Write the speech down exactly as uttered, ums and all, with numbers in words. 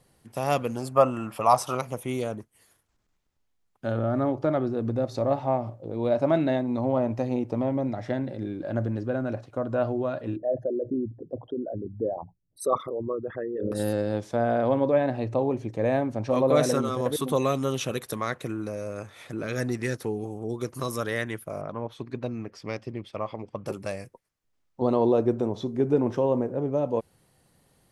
انتهى بالنسبة ل- في العصر اللي احنا فيه يعني. آه، انا مقتنع بز- بده بصراحه، واتمنى يعني ان هو ينتهي تماما، عشان ال... انا بالنسبه لي انا الاحتكار ده هو الآفة التي تقتل الابداع. صح والله، دي حقيقة يا اسطى. آه، فهو الموضوع يعني هيطول في الكلام، فان شاء اه الله لو كويس، لما انا مبسوط نتقابل. والله ان انا شاركت معاك ال- الاغاني ديت ووجهة نظر يعني، فانا مبسوط جدا انك سمعتني بصراحة، مقدر ده يعني. وانا والله جدا مبسوط جدا، وان شاء الله لما نتقابل بقى